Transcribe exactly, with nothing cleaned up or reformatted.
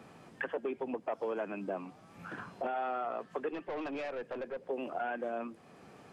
kasabay pong magpapawala ng dam. Uh, pag ganyan po ang nangyari, talaga pong uh,